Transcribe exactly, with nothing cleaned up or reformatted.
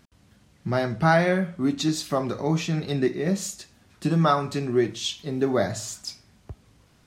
My empire reaches from the ocean in the east to the mountain ridge in the west.